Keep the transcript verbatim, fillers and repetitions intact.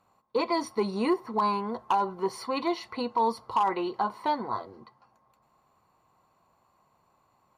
It is the youth wing of the Swedish People's Party of Finland.